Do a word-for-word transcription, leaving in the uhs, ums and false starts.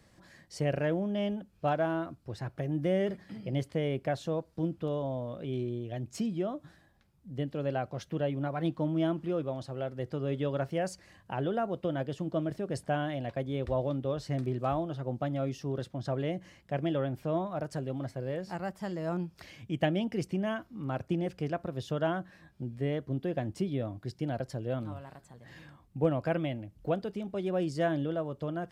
se reúnen para pues aprender, en este caso, punto y ganchillo. Dentro de la costura hay un abanico muy amplio y vamos a hablar de todo ello gracias a Lola Botona, que es un comercio que está en la calle Guagón dos en Bilbao. Nos acompaña hoy su responsable, Carmen Lorenzo. Arratsaldeón, buenas tardes. Arratsaldeón. Y también Cristina Martínez, que es la profesora de punto y ganchillo. Cristina, arratsaldeón. Hola, arratsaldeón. Bueno, Carmen, ¿cuánto tiempo lleváis ya en Lola Botona?